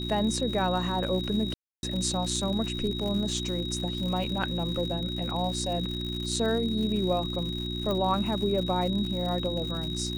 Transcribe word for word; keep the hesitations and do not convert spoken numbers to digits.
Then Sir Galahad opened the gates and saw so much people in the streets that he might not number them, and all said, Sir, ye be welcome, for long have we abiden here our deliverance.